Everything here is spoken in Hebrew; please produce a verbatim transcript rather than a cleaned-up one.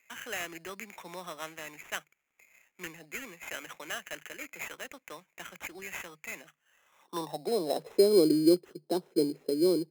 אך להעמידו במקומו הרם והנישא. מן הדין שהמכונה הכלכלית תשרת אותו תחת שיעוי השרתנה. מן הדין לאפשר לו להיות שותף לניסיון